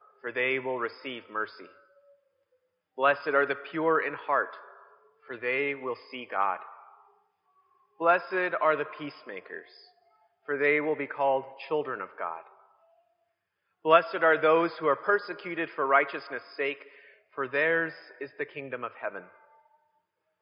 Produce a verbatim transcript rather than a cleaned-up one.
for they will receive mercy. Blessed are the pure in heart, for they will see God. Blessed are the peacemakers, for they will be called children of God. Blessed are those who are persecuted for righteousness' sake, for theirs is the kingdom of heaven.